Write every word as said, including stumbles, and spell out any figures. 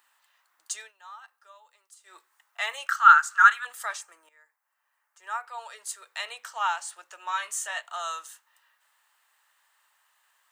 Do not go into any class, not even freshman year, do not go into any class with the mindset of